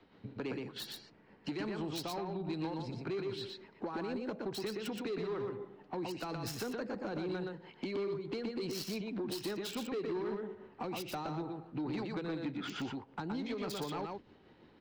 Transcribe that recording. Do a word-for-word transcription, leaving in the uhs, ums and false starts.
empregos. Tivemos um saldo de novos empregos quarenta por cento superior ao estado de Santa Catarina e oitenta e cinco por cento superior ao estado do Rio Grande do Sul. A nível nacional,